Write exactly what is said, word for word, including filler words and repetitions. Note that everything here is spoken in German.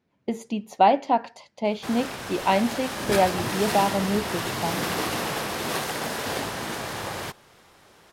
ist die Zweitakttechnik die einzig realisierbare Möglichkeit.